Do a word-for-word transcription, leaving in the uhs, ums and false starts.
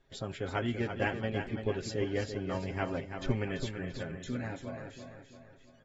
some shit. How do you get that many people to say yes and only have like two minutes screen time? Two and a half hours.